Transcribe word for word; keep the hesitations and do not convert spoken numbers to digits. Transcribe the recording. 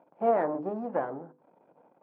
hängiven